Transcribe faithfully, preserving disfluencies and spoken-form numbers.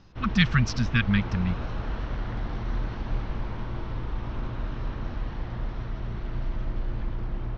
What difference does that make to me?